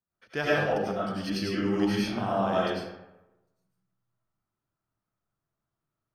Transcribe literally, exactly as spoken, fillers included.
der hauptamtlichen theologischen Arbeit.